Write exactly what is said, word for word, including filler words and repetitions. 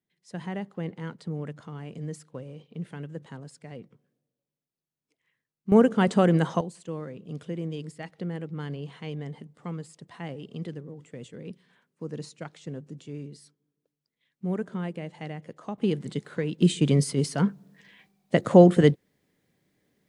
So Haddak went out to Mordecai in the square in front of the palace gate. Mordecai told him the whole story, including the exact amount of money Haman had promised to pay into the royal treasury for the destruction of the Jews. Mordecai gave Haddak a copy of the decree issued in Susa that called for the